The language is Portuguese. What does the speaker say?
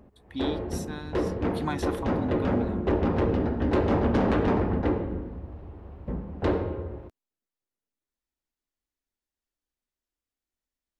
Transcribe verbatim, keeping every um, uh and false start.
Pizzas. O que mais tá faltando agora, me lembro?